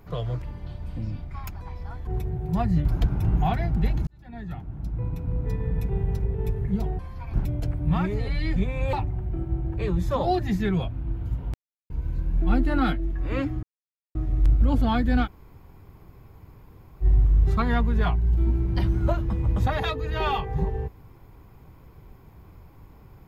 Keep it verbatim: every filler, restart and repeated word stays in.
と思う。うん、マジあれ電気ついてないじゃん。いやマジ、えー、えー、え嘘工事してるわ。開いてない。えローソン開いてない。最悪じゃ最悪じゃ